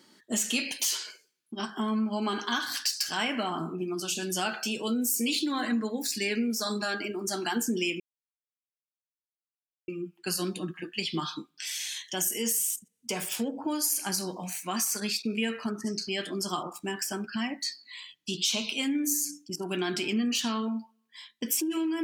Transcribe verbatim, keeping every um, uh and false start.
Es gibt ähm, Roman acht Treiber, wie man so schön sagt, die uns nicht nur im Berufsleben, sondern in unserem ganzen Leben gesund und glücklich machen. Das ist der Fokus, also auf was richten wir konzentriert unsere Aufmerksamkeit, die Check-ins, die sogenannte Innenschau, Beziehungen,